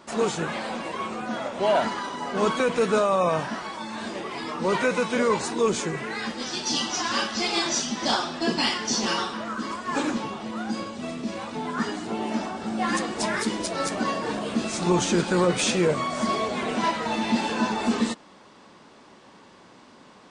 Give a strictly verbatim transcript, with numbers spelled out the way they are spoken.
Слушай, О. вот это да, вот это трюк, слушай. Слушай, это вообще...